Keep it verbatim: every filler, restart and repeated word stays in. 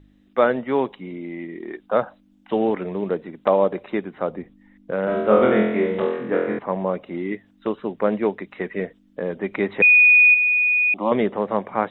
banjo ki ta zo ringlung da ji tawa de ke de sa de da le ya phama ki so so banjo ki ke phe de ke che do mi to sang pa